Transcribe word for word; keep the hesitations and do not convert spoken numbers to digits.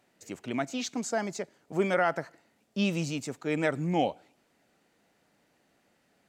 в климатическом саммите в Эмиратах и визите в КНР, но